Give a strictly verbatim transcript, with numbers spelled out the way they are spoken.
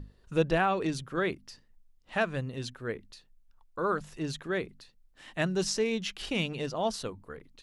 The Tao is great, heaven is great, earth is great, and the sage king is also great.